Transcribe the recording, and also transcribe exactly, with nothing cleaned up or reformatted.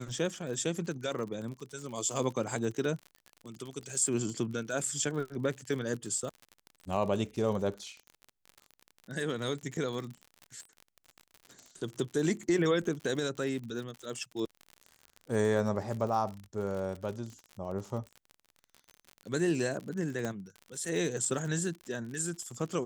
انا شايف شايف انت تجرب، يعني ممكن تنزل مع صحابك ولا حاجه كده، وانت ممكن تحس بالاسلوب ده. انت عارف شكلك بقى كتير ما لعبتش صح؟ اه بقالي كتير أوي ما لعبتش. ايوه انا قلت كده برضه. طب طب ليك ايه الهوايات اللي بتعملها طيب بدل ما بتلعبش كوره؟ إيه انا بحب العب آه، بادل لو عارفها. بدل ده بدل ده جامده، بس هي الصراحه نزلت يعني نزلت في فتره